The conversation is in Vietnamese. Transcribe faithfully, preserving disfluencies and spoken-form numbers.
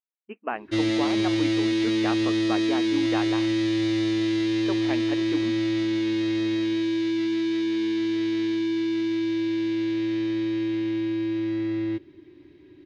Niết Bàn không quá năm mươi tuổi trước cả Phật và Gia Du Đà La. Trong hàng thánh chúng,